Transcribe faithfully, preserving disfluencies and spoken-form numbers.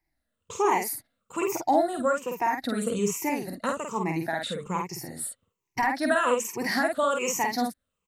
Plus, Quince only works with factories that use safe and ethical manufacturing practices. Pack your bags with high-quality essentials